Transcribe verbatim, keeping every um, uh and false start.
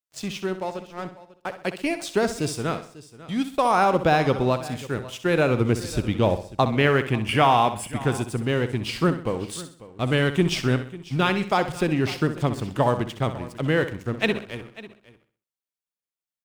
Biloxi shrimp all the time. I, I can't stress this enough. You thaw out a bag of Biloxi shrimp straight out of the Mississippi Gulf. American jobs because it's American shrimp boats. American shrimp. ninety-five percent of your shrimp comes from garbage companies. American shrimp. Anyway, anyway, anyway.